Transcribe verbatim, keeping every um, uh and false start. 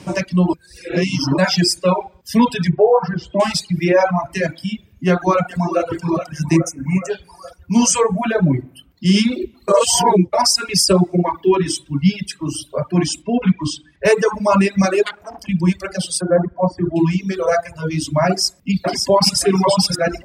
tecnologia na gestão, fruto de boas gestões que vieram até aqui e agora comandada pelo presidente Lídia, nos orgulha muito. E nossa missão como atores políticos, atores públicos, é de alguma maneira contribuir para que a sociedade possa evoluir e melhorar cada vez mais e que possa ser uma sociedade